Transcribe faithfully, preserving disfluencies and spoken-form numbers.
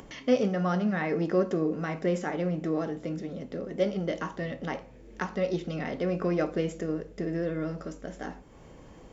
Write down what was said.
then in the morning right we go to my place right then we do all the things we need to do then in the afternoon like afternoon evening right then we go your place to to do the roller coaster stuff